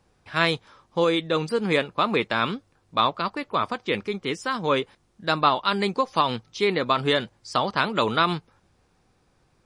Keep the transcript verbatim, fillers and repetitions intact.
hai. Hội đồng dân huyện khóa mười tám báo cáo kết quả phát triển kinh tế xã hội, đảm bảo an ninh quốc phòng trên địa bàn huyện sáu tháng đầu năm.